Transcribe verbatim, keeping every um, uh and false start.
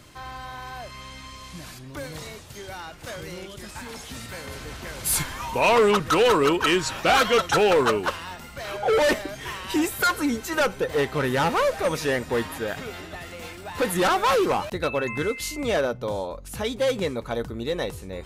Barudoru is Bagatoru. おい必殺いちだって。えこれやばいかもしれんこいつ。こいつやばいわ。てかこれグルキシニアだと最大限の火力見れないですね。